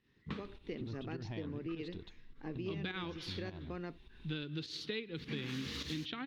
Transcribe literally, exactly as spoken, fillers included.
Poc temps abans de morir, havia registrat bona... The, the state of things in China.